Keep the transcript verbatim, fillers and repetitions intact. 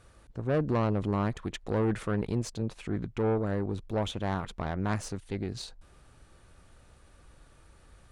The red line of light which glowed for an instant through the doorway was blotted out by a mass of figures.